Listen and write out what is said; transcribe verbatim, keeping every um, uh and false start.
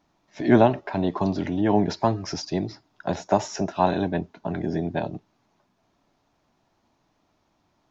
Für Irland kann die Konsolidierung des Bankensystems als das zentrale Element angesehen werden.